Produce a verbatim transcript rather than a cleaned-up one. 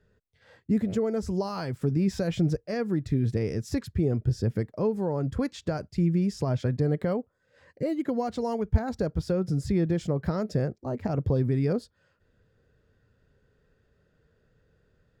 You can join us live for these sessions every Tuesday at six p.m. Pacific over on twitch.tv slash Identico. And you can watch along with past episodes and see additional content like how to play videos